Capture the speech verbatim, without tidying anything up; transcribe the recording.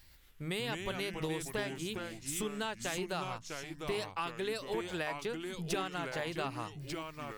में अपने दोस्तै गी सुनना चाहिदा हा ते अगले होटलै च जाना चाहिदा हा।